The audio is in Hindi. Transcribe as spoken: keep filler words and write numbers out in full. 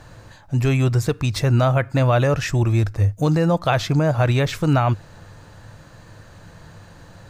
जो युद्ध से पीछे न हटने वाले और शूरवीर थे। उन दिनों काशी में हरियश्व नाम